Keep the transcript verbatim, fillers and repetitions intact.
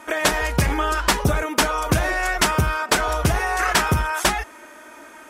siempre el tema. Tú eres un problema, problema.